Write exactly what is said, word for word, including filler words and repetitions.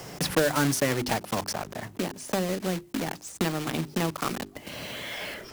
It's for unsavvy tech folks out there. Yes, so like, yes, never mind, no comment.